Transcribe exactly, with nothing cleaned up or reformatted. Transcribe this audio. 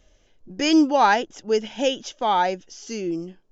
Bin white with H five soon.